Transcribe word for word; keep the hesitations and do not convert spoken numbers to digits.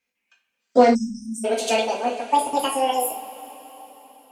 One. Richard Journey, where the place the place after is